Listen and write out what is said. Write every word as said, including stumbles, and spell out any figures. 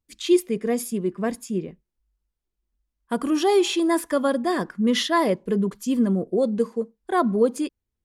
в чистой красивой квартире. Окружающий нас кавардак мешает продуктивному отдыху, работе